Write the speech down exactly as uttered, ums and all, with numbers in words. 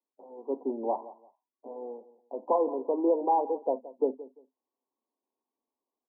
เออก็จริงว่ะเออไอ้ก้อยมันก็เรื่องมากตั้งแต่เด็ก